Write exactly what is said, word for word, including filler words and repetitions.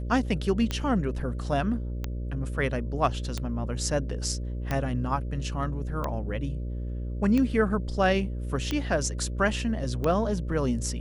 I think you'll be charmed with her, Clem." I'm afraid I blushed as my mother said this. Had I not been charmed with her already? "When you hear her play, for she has expression as well as brilliancy,